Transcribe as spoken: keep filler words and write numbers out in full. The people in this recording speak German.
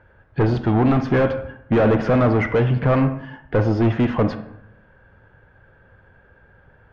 Es ist bewundernswert, wie Alexander so sprechen kann, dass es sich wie Franz